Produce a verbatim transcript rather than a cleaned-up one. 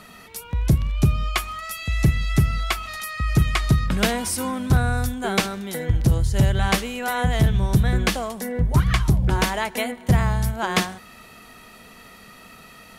No es un mandamiento ser la diva del momento. ¿Para qué traba?